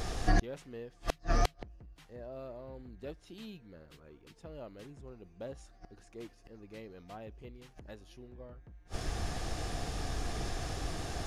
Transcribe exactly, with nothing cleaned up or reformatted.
J R. Smith, and uh, um, Jeff Teague, man. Like, I'm telling y'all, man, he's one of the best escapes in the game, in my opinion, as a shooting guard.